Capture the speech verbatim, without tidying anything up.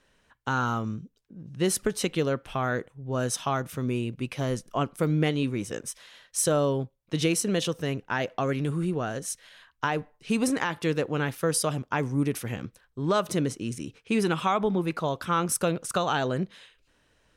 Um, this particular part was hard for me because on for many reasons. So the Jason Mitchell thing, I already knew who he was. I he was an actor that when I first saw him, I rooted for him. Loved him as Easy. He was in a horrible movie called Kong Skull Island.